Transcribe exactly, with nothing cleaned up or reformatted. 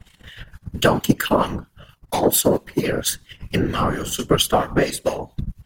Donkey Kong also appears in Mario Superstar Baseball.